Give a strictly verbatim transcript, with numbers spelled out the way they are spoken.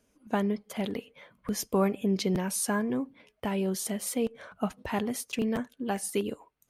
Vannutelli was born in Genazzano, Diocese of Palestrina, Lazio.